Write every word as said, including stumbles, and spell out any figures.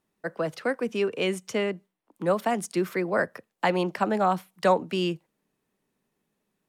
work with to work with you is to, no offense, do free work. I mean, coming off, don't be